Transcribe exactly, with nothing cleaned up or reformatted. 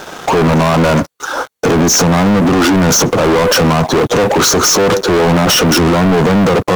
tako imenovane tradicionalne družine, se pravi oče, mati, otrok vseh sort v našem življenju, vendar pa